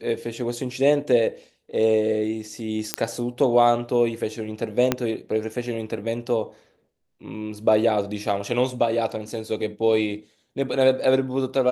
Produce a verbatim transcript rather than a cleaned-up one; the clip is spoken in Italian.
eh, fece questo incidente e si scassò tutto quanto, gli fecero un intervento, poi fecero un intervento mh, sbagliato, diciamo, cioè non sbagliato nel senso che poi ne, ne avrebbe potuto